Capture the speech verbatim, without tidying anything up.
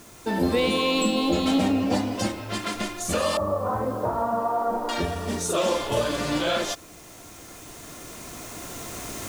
So einfach, so wunderschön.